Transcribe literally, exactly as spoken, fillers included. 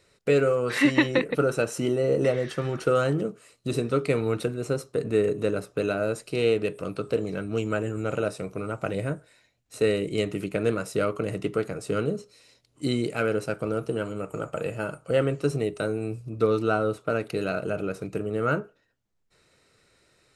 Pero sí, pero o sea, sí le, le han hecho mucho daño. Yo siento que muchas de esas pe- de, de las peladas que de pronto terminan muy mal en una relación con una pareja se identifican demasiado con ese tipo de canciones. Y a ver, o sea, cuando uno termina muy mal con la pareja, obviamente se necesitan dos lados para que la, la relación termine mal.